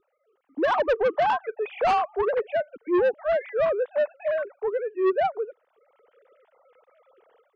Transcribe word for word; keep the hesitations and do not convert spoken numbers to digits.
Now that we're back at the shop, we're going to check the fuel pressure on this engine. We're going to do that with